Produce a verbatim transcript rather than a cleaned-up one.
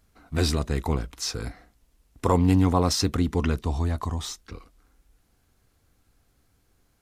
Ve zlaté kolebce. Proměňovala se prý podle toho, jak rostl.